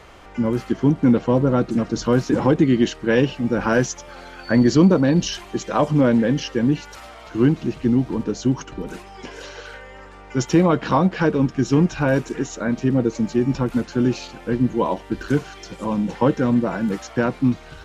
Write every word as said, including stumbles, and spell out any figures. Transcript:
Den habe ich gefunden in der Vorbereitung auf das heutige Gespräch und er heißt: Ein gesunder Mensch ist auch nur ein Mensch, der nicht gründlich genug untersucht wurde. Das Thema Krankheit und Gesundheit ist ein Thema, das uns jeden Tag natürlich irgendwo auch betrifft. Und heute haben wir einen Experten